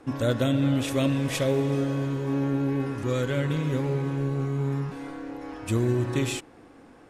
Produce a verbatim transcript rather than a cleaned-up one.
तदं श्वंशौ वरणियो ज्योतिष